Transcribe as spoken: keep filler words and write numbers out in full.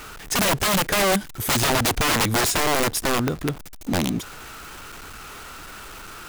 Tu sais, dans le temps à l'école, hein, vous faisiez le dépôt avec vos salles, la petite enveloppe, là. Mmh.